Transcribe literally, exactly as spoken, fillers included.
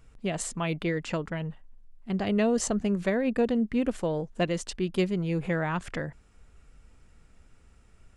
Yes, my dear children, and I know something very good and beautiful that is to be given you hereafter.